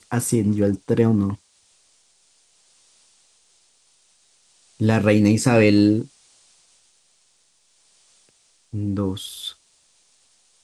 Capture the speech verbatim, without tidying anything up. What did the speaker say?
ascendió al trono? La reina Isabel dos.